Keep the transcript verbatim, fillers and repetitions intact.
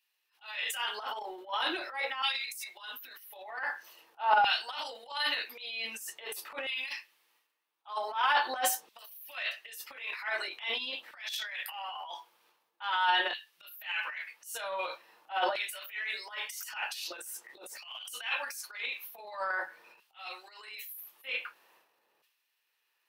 Uh, it's on level one right now. You can see one through four. Uh, level one means it's putting a lot less, the foot is putting hardly any pressure at all on the fabric. So, uh, like it's a very light touch, let's, let's call it. So that works great for a really thick